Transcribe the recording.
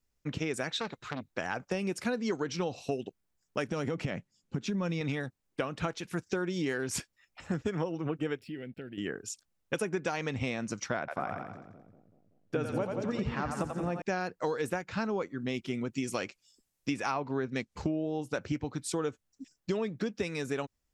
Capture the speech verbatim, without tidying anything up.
K is actually like a pretty bad thing. It's kind of the original hold. Like they're like, okay, put your money in here. Don't touch it for thirty years. And then we'll, we'll give it to you in thirty years. It's like the diamond hands of TradFi. Does Web three have something like that? Or is that kind of what you're making with these like these algorithmic pools that people could sort of, the only good thing is they don't